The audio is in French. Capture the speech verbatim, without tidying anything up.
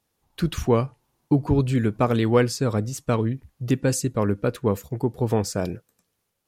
Toutefois, au cours du le parler walser a disparu, dépassé par le patois franco-provençal.